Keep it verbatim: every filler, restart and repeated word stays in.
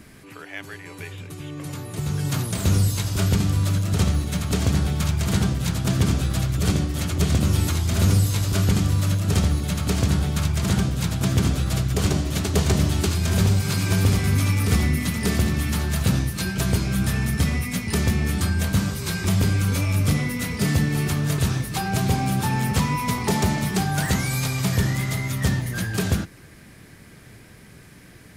for Ham Radio Basics.